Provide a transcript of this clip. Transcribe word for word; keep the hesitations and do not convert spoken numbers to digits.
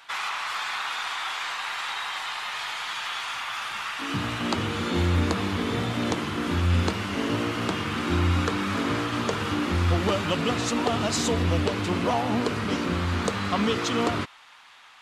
Well, bless my soul, what's wrong with me? I met you like